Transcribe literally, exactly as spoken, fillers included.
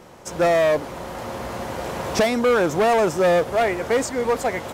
The chamber as well as the... Right, it basically looks like a